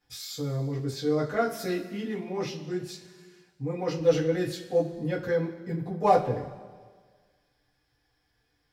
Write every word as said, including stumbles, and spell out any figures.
с, может быть, с релокацией, или, может быть, мы можем даже говорить об некоем инкубаторе.